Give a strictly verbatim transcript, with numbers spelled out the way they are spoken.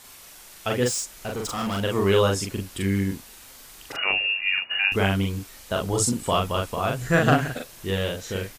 I guess at the time I never realized you could do programming that wasn't five by five. Yeah, so